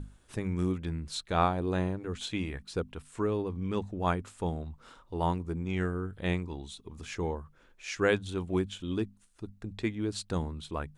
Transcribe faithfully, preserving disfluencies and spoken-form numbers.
Nothing moved in sky, land, or sea except a frill of milk-white foam along the nearer angles of the shore, shreds of which licked the contiguous stones like